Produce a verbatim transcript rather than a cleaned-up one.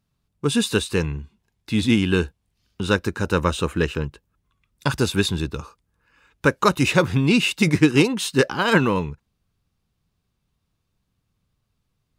»Was ist das denn, die Seele?« sagte Katawasow lächelnd. »Ach, das wissen Sie doch.« »Bei Gott, ich habe nicht die geringste Ahnung.«